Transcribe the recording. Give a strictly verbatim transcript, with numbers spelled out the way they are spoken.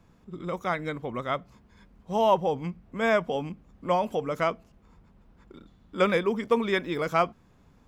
แล้วการเงินผมล่ะครับพ่อผมแม่ผมน้องผมล่ะครับแล้วไหนลูกที่ต้องเรียนอีกล่ะครับ